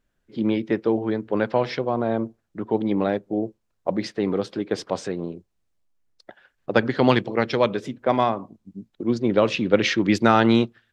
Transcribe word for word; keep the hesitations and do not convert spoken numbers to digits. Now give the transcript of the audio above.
Tím mějte touhu jen po nefalšovaném duchovním mléku, abyste jim rostli ke spasení. A tak bychom mohli pokračovat desítkama různých dalších veršů vyznání,